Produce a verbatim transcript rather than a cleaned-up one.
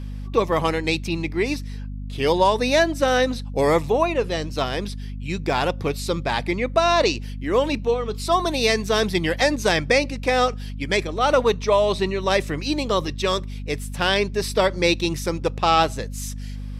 over one hundred eighteen degrees, kill all the enzymes or avoid of enzymes, you gotta put some back in your body. You're only born with so many enzymes in your enzyme bank account. You make a lot of withdrawals in your life from eating all the junk. It's time to start making some deposits.